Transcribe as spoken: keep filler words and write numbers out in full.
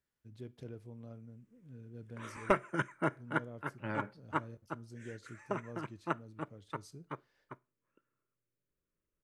cep telefonlarının e, ve benzeri. Bunlar artık Evet. e, hayatımızın gerçekten vazgeçilmez bir parçası.